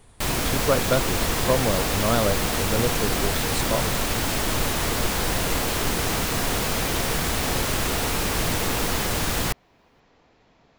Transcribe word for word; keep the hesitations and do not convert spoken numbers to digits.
Two great battles, Cromwell annihilated the military force of Scotland.